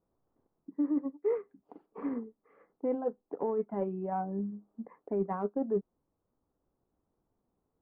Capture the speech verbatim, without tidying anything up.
Thế là ôi thầy, ờ, thầy giáo cứ đứng